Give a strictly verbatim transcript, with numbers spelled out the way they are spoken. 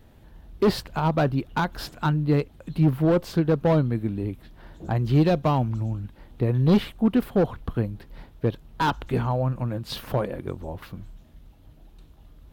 Ist aber die Axt an der, die Wurzel der Bäume gelegt, ein jeder Baum nun, der nicht gute Frucht bringt, wird abgehauen und ins Feuer geworfen.